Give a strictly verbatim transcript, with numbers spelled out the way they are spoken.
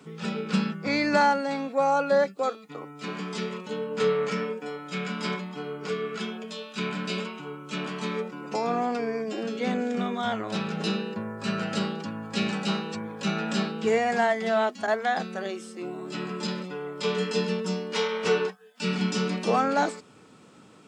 y la lengua les cortó. Por un yerno malo que la lleva hasta la traición. Con las